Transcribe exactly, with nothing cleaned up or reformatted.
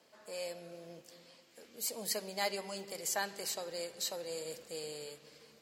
eh, un seminario muy interesante sobre, sobre este,